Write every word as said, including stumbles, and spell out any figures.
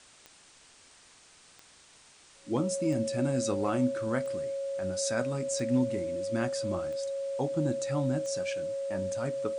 Once the antenna is aligned correctly and the satellite signal gain is maximized, open a Telnet session and type the